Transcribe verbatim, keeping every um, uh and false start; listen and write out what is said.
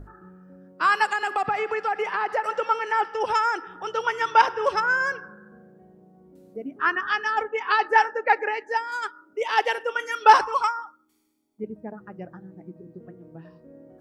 Anak-anak Bapak Ibu itu diajar untuk mengenal Tuhan, untuk menyembah Tuhan. Jadi anak-anak harus diajar untuk ke gereja, diajar untuk menyembah Tuhan. Jadi sekarang ajar anak-anak itu untuk menyembah